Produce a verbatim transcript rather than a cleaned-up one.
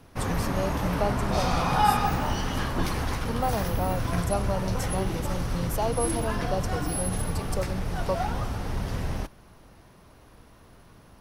중심에 김관진단이 있습니다. 뿐만 아니라 김 장관은 지난 대선 이 사이버 사령부가 저지른 조직적인 불법